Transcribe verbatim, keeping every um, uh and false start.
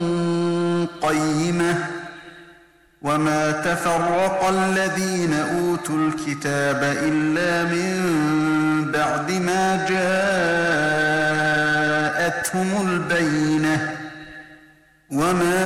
قيمة وما تفرق الذين أوتوا الكتاب إلا من بعد ما جاءتهم البينة وما